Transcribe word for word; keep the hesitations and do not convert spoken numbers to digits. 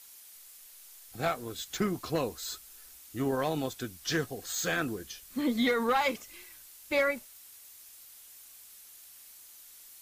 That was too close. You were almost a Jill sandwich. You're right. Very